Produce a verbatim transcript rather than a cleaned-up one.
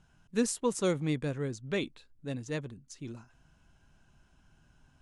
This will serve me better as bait than as evidence, he laughed.